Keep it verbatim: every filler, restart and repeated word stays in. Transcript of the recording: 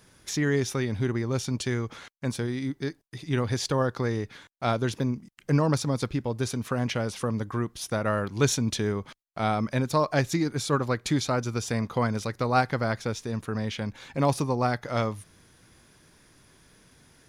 seriously and who do we listen to? And so, you, you know, historically, uh, there's been enormous amounts of people disenfranchised from the groups that are listened to. Um, and it's all, I see it as sort of like two sides of the same coin. It's like the lack of access to information and also the lack of